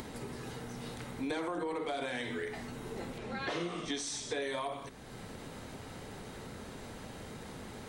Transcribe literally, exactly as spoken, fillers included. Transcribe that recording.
Never go to bed angry. Right. Just stay up.